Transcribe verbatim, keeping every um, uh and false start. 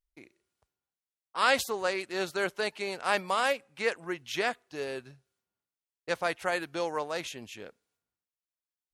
isolate is they're thinking, I might get rejected if I try to build relationship.